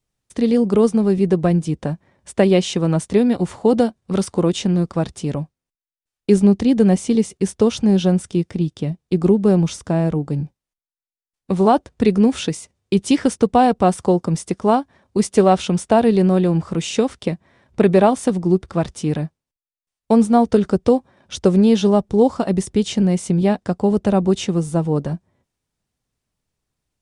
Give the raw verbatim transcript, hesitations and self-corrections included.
Стрелил грозного вида бандита, стоящего на стреме у входа в раскуроченную квартиру. Изнутри доносились истошные женские крики и грубая мужская ругань. Влад, пригнувшись и тихо ступая по осколкам стекла, устилавшим старый линолеум хрущевки, пробирался вглубь квартиры. Он знал только то, что в ней жила плохо обеспеченная семья какого-то рабочего с завода.